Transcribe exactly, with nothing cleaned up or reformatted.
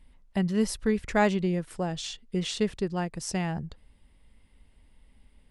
and this brief tragedy of flesh is shifted like a sand.